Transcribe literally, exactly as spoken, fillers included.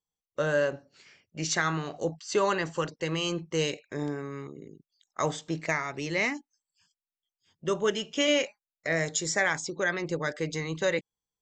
eh, diciamo, opzione fortemente ehm, auspicabile. Dopodiché eh, ci sarà sicuramente qualche genitore